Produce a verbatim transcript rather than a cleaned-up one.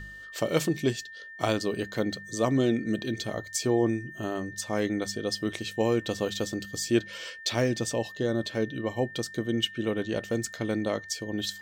veröffentlicht. Also ihr könnt sammeln mit Interaktion, äh, zeigen, dass ihr das wirklich wollt, dass euch das interessiert. Teilt das auch gerne, teilt überhaupt das Gewinnspiel oder die Adventskalenderaktion. Ich